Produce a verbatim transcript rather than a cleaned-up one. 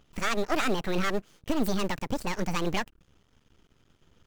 Fragen oder Anmerkungen haben, können Sie Herrn Doktor Pichler unter seinem Blog